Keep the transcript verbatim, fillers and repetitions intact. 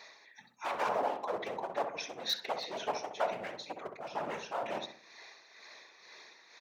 Avala el contingut de possibles queixes o suggeriments i proposa mesures.